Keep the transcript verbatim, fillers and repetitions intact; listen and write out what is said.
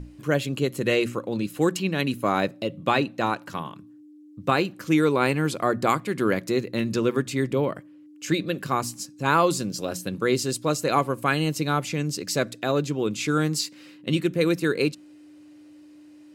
Impression kit today for only fourteen ninety-five at Byte dot com. Byte clear aligners are doctor-directed and delivered to your door. Treatment costs thousands less than braces, plus they offer financing options, accept eligible insurance, and you could pay with your H...